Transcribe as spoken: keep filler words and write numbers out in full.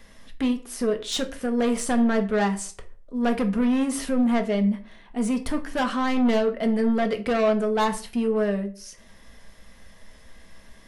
beat so it shook the lace on my breast, like a breeze from heaven, as he took the high note and then let it go on the last few words.